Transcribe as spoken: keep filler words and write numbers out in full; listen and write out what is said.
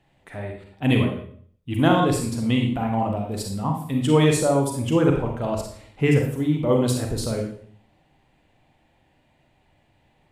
Okay. Anyway, you've now listened to me bang on about this enough. Enjoy yourselves. Enjoy the podcast. Here's a free bonus episode